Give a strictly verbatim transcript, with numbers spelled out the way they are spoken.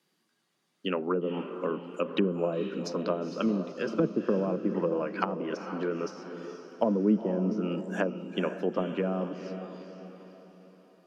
you know, rhythm or of doing life. And sometimes, I mean, especially for a lot of people that are like hobbyists and doing this on the weekends and have, you know, full-time jobs,